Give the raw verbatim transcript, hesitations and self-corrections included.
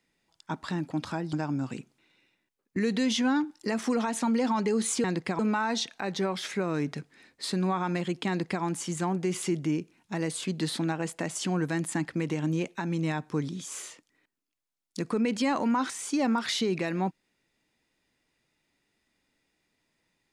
après un contrôle de gendarmerie. Le deux juin, la foule rassemblée rendait aussi un hommage à George Floyd, ce noir américain de quarante-six ans décédé à la suite de son arrestation le vingt-cinq mai dernier à Minneapolis. Le comédien Omar Sy a marché également.